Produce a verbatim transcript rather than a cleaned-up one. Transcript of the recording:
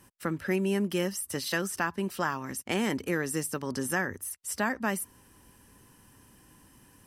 From premium gifts to show-stopping flowers and irresistible desserts, start by